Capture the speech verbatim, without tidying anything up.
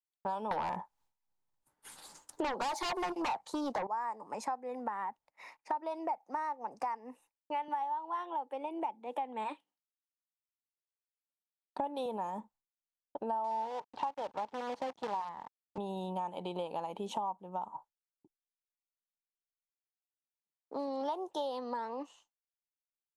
แล้วหนูอะหนูก็ชอบเล่นแบดพี่แต่ว่าหนูไม่ชอบเล่นบาสชอบเล่นแบดมากเหมือนกันงั้นไว้ว่างๆเราไปเล่นแบดด้วยกันไหมก็ดีนะแล้วถ้าเกิดว่าพี่ไม่ใช่กีฬามีงานอดิเรกอะไรที่ชอบหรือเปล่าอืมเล่นเกมมั้ง